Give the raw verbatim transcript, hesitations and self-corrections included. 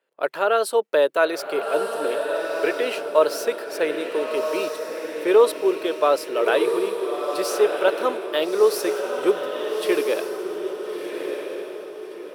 अठारह सौ पैंतालीस के अंत में ब्रिटिश और सिख सैनिकों के बीच फिरोजपुर के पास लड़ाई हुई, जिससे प्रथम एंग्लो सिख युद्ध छिड़ गया।